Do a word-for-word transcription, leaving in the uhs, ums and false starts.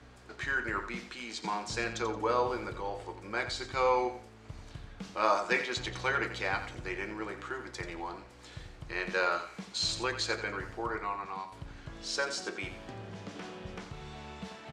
appeared near B P's Monsanto well in the Gulf of Mexico. Uh, they just declared it capped. They didn't really prove it to anyone. And uh, slicks have been reported on and off since the B P